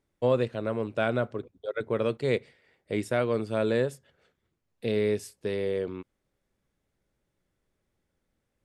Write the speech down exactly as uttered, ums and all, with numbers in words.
O de Hannah Montana, porque yo recuerdo que Eiza González, este,